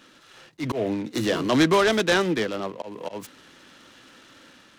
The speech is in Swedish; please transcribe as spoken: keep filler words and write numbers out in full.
igång igen. Om vi börjar med den delen av, av, av